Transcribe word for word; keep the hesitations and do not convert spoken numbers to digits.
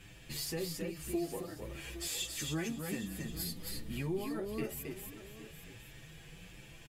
said before, strengthens your